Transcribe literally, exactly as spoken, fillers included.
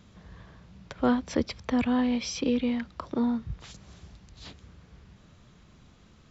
двадцать вторая серия клон